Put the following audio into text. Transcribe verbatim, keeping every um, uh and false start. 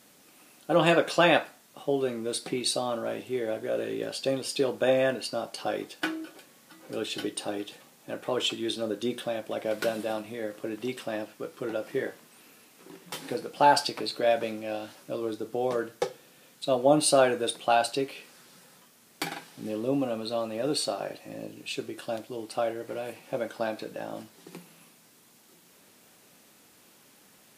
I don't have a clamp holding this piece on right here. I've got a uh, stainless steel band. It's not tight. It really should be tight. And I probably should use another D-clamp like I've done down here. Put a D-clamp, but put it up here. Because the plastic is grabbing, uh, in other words, the board. It's on one side of this plastic, and the aluminum is on the other side. And it should be clamped a little tighter, but I haven't clamped it down.